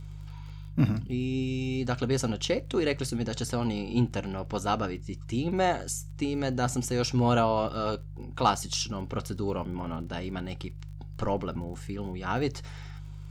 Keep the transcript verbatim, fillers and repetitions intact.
Mm-hmm. I dakle bio sam na chatu i rekli su mi da će se oni interno pozabaviti time, s time da sam se još morao uh, klasičnom procedurom, ono, da ima neki problem u filmu javiti.